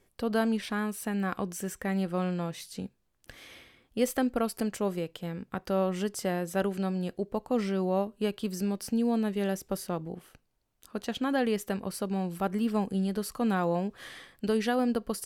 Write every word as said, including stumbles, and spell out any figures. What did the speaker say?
To da mi szansę na odzyskanie wolności. Jestem prostym człowiekiem, a to życie zarówno mnie upokorzyło, jak i wzmocniło na wiele sposobów. Chociaż nadal jestem osobą wadliwą i niedoskonałą, dojrzałem do postanowienia,